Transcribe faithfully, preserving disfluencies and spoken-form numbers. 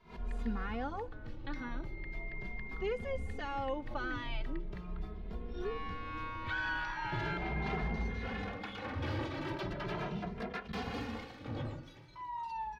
Smile. Uh-huh. This is so fun.